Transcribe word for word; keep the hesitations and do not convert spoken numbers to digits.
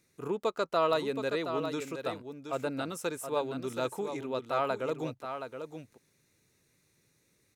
ರೂಪಕ ತಾಳ ಎಂದರೆ ಒಂದು ಶ್ರುತಂ, ಅದನ್ನನುಸರಿಸುವ ಒಂದು ಲಘು ಇರುವ ತಾಳಗಳ ಗುಂಪು.